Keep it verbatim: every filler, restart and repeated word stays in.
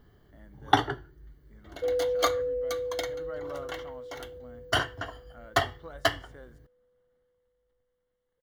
And, uh, you know, everybody, everybody loves Sean Strickland. Uh, Duplessis says